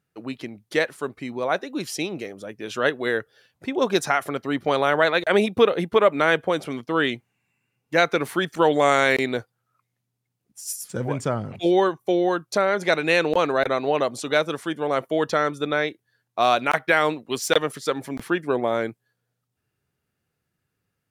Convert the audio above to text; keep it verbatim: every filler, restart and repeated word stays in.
we can get from P. Will. I think we've seen games like this, right, where P. Will gets hot from the three-point line, right? Like, I mean, he put he put up nine points from the three, got to the free throw line seven what, times, four four times, got an and one right on one of them. So got to the free throw line four times tonight. Uh, knockdown was seven for seven from the free throw line.